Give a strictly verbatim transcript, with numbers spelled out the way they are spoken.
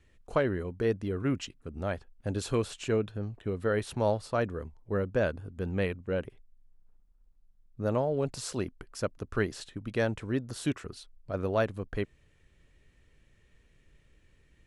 Kwairyō bade the Aruji good night, and his host showed him to a very small side room where a bed had been made ready. Then all went to sleep except the priest, who began to read the sutras by the light of a paper.